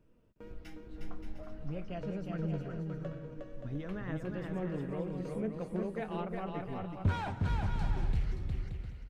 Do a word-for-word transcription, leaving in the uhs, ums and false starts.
भैया कैसे चश्मा ढूंढ रहे हो? भैया मैं ऐसा चश्मा ढूंढ रहा हूँ जिसमें कपड़ों के आर पार दिखे।